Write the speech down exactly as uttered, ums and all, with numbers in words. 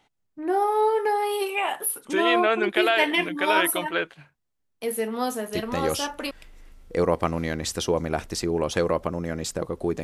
No, no digas. Sí, No, no, nunca porque es la, tan nunca la vi hermosa. completa. Es hermosa, es Sitten hermosa. jos Euroopan unionista Suomi lähtisi ulos Euroopan unionista, joka kuitenkin